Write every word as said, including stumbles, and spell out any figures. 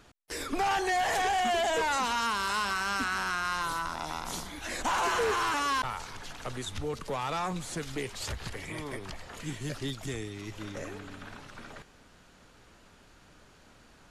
अब इस बोट को आराम से बेच सकते हैं।